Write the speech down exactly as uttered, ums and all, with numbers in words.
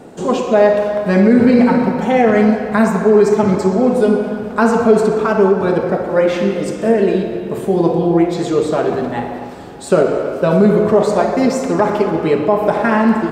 Squash player, they're moving and preparing as the ball is coming towards them, as opposed to paddle where the preparation is early before the ball reaches your side of the net. So they'll move across like this, the racket will be above the hand,